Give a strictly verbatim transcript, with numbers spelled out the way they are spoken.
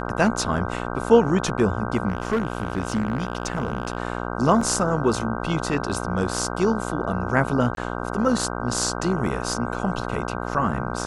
At that time, before Rouletabille had given proof of his unique talent, Larsan was reputed as the most skillful unraveller of the most mysterious and complicated crimes.